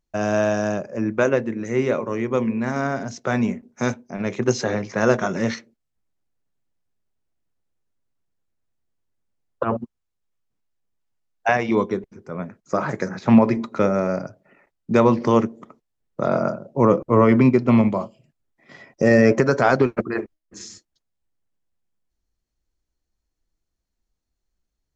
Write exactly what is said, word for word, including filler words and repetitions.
آه البلد اللي هي قريبة منها اسبانيا. ها انا كده سهلتها لك على الاخر. طب ايوه كده تمام صح كده، عشان مضيق آه، جبل طارق، فقر- قريبين جدا من بعض. آه كده تعادل يا برنس.